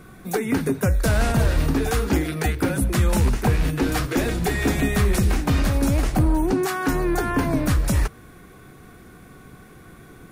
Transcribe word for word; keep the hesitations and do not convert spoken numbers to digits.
wait கட்ட will make us new trend baby